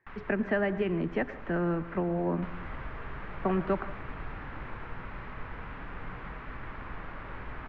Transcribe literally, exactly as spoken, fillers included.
Есть прям целый отдельный текст э, про, по-моему, то,